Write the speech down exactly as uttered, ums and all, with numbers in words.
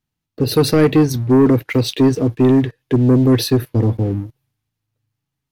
The Society's Board of Trustees appealed to membership for a home.